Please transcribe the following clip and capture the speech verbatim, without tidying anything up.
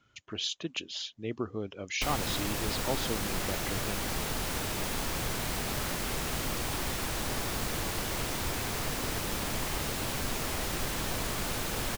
The prestigious neighbourhood of Shaughnessy is also named after him.